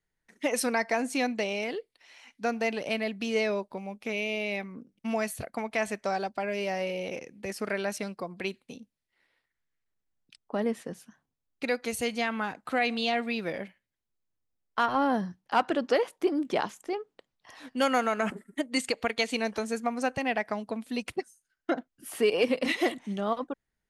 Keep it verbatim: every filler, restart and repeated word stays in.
Es una canción de él, donde el- en el video como que mm, muestra, como que hace toda la parodia de, de su relación con Britney. ¿Cuál es esa? Creo que se llama Cry Me a River. Ah, ah, pero tú eres Team Justin. No, no, no, no. Dice que porque si no, entonces vamos a tener acá un conflicto. Sí, no.